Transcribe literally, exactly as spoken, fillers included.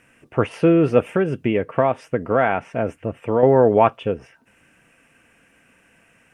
pursues a frisbee across the grass as the thrower watches.